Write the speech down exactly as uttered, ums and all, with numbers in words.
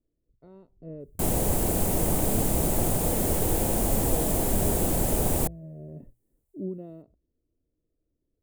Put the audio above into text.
a eh, una